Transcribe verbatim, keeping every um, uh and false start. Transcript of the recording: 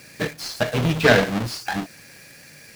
for Eddie Jones and